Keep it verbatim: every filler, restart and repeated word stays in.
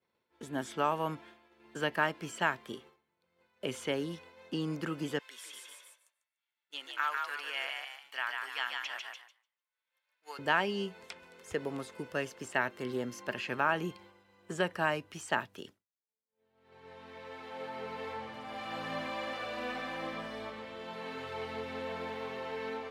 z naslovom Zakaj pisati? Eseji in drugi zapisi. Njen avtor je Drago Jančar. V oddaji se bomo skupaj s pisateljem spraševali, zakaj pisati.